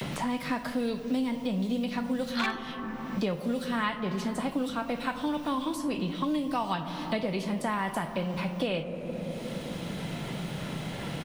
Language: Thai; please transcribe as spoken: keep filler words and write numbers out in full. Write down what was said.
ใช่ค่ะคือไม่งั้นอย่างนี้ดีไหมคะคุณลูกค้าเดี๋ยวคุณลูกค้าเดี๋ยวดิฉันจะให้คุณลูกค้าไปพักห้องรับรองห้องสวีทอีกห้องหนึ่งก่อนแล้วเดี๋ยวดิฉันจะจัดเป็นแพ็กเกจ